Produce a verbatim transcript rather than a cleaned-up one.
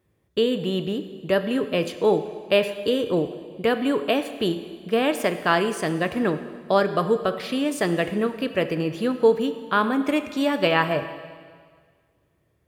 A D B, W H O, F A O, W F P, गैर सरकारी संगठनों और बहुपक्षीय संगठनों के प्रतिनिधियों को भी आमंत्रित किया गया है।